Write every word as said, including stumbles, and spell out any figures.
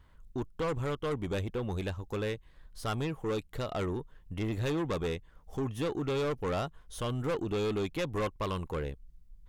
উত্তৰ ভাৰতৰ বিবাহিত মহিলাসকলে স্বামীৰ সুৰক্ষা আৰু দীৰ্ঘায়ুৰ বাবে সূৰ্য উদয়ৰ পৰা চন্দ্ৰ উদয়লৈকে ব্ৰত পালন কৰে।